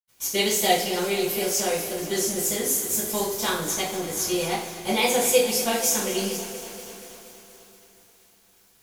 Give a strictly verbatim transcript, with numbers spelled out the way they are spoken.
It's devastating. I really feel sorry for the businesses. It's the fourth time it's happened this year. And as I said, we spoke to somebody who's